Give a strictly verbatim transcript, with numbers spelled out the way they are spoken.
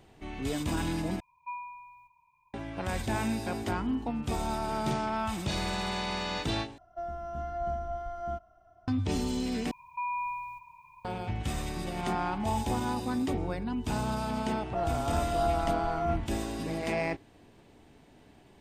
เวียงมันหมุนกระชั้นกับสังคมฟังอย่ามองฟ้าควันด้วยน้ำตาปราบ